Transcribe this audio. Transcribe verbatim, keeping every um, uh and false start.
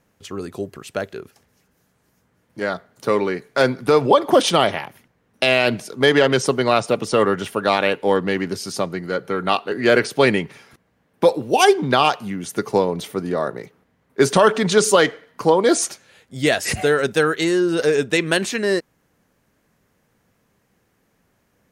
it's a really cool perspective. Yeah, totally. And the one question I have, and maybe I missed something last episode or just forgot it, or maybe this is something that they're not yet explaining, but why not use the clones for the army? Is Tarkin just like clonist? Yes, there there is. Uh, they mention it